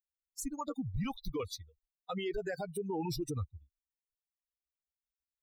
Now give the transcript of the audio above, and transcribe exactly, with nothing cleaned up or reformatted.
সিনেমাটা খুব বিরক্তিকর ছিল। আমি এটা দেখার জন্য অনুশোচনা করি।